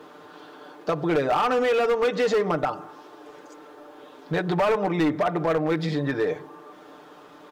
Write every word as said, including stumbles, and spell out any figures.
தப்பு கிடையாது. ஆணவமே இல்லாத முயற்சியே செய்ய மாட்டான். நேற்று பாலமுரளி பாட்டு பாட முயற்சி செஞ்சது